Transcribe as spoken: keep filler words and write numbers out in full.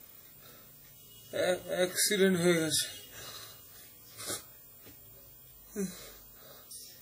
Accident হয়ে গেছে।